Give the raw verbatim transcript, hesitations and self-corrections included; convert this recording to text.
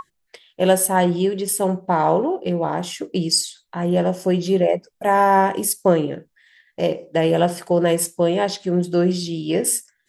Ela saiu de São Paulo, eu acho, isso. Aí ela foi direto para Espanha. É, daí ela ficou na Espanha, acho que uns dois dias.